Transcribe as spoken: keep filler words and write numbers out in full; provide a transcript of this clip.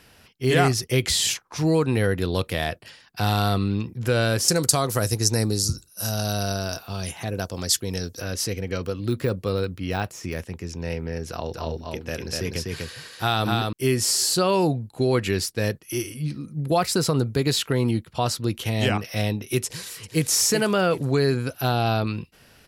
It yeah. is extraordinary to look at. Um, the cinematographer, I think his name is, uh, oh, I had it up on my screen a, a second ago, but Luca Biazzi, I think his name is. I'll, I'll, I'll get that, get in, a that in a second. Um, um, is so gorgeous that it, you watch this on the biggest screen you possibly can. Yeah. And it's, it's cinema with, um,